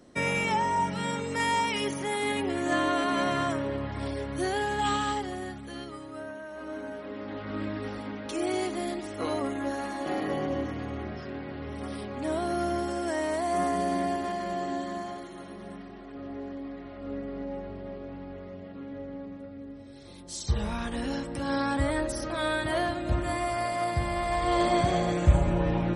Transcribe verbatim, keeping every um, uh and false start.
Son of God and Son of